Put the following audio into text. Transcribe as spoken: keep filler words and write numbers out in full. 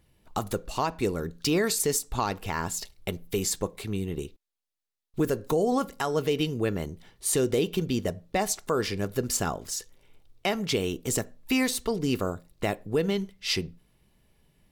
of the popular Dear Sis podcast and Facebook community. With a goal of elevating women so they can be the best version of themselves, M J is a fierce believer that women should